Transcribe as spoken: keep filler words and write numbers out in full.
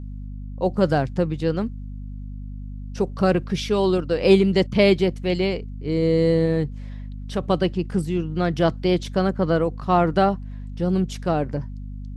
O kadar tabii canım. Çok karı kışı olurdu. Elimde T cetveli eee, Çapa'daki kız yurduna caddeye çıkana kadar o karda canım çıkardı.